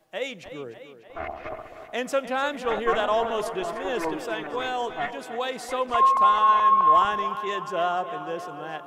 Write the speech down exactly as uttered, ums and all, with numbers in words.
age group. And sometimes you'll hear that almost dismissed of saying, well, you just waste so much time lining kids up and this and that.